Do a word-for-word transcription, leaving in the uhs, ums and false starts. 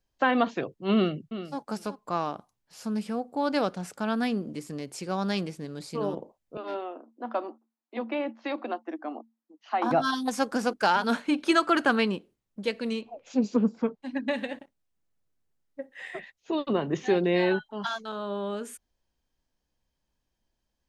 伝えますよ。うん。うん。そっかそっか。その標高では助からないんですね。違わないんですね、虫の。そう。うん。なんか余計強くなってるかも。肺が。ああ、そっかそっか。あの、生き残るために、逆に。そうそうそう。そうなんですよね。あのー